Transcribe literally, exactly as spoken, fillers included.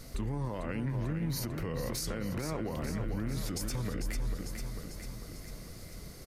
The wine ruins the purse, and that wine ruins the stomach.